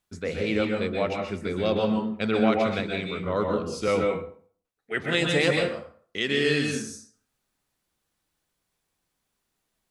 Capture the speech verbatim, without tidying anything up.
they hate them, they watch them because they love them, and they're watching that game regardless. So we're playing Tampa. It is